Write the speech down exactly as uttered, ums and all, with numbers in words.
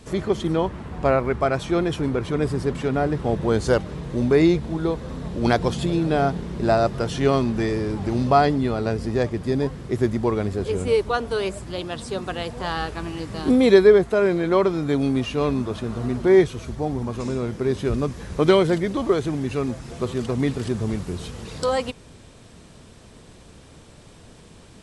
Fijo, sino para reparaciones o inversiones excepcionales, como puede ser un vehículo, una cocina, la adaptación de, de un baño a las necesidades que tiene este tipo de organización. ¿De cuánto es la inversión para esta camioneta? Mire, debe estar en el orden de un millón doscientos mil pesos, supongo que más o menos el precio. No, no tengo exactitud, pero debe ser un millón doscientos mil, trescientos mil pesos. Todo aquí